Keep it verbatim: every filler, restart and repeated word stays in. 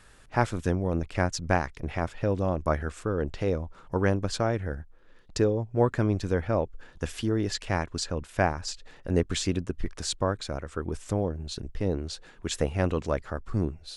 Half of them were on the cat's back and half held on by her fur and tail or ran beside her, till, more coming to their help, the furious cat was held fast, and they proceeded to pick the sparks out of her with thorns and pins, which they handled like harpoons.